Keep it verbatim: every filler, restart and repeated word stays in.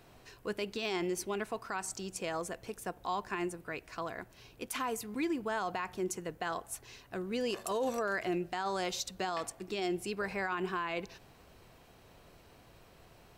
with, again, this wonderful cross details that picks up all kinds of great color. It ties really well back into the belt, a really over embellished belt, again, zebra hair on hide.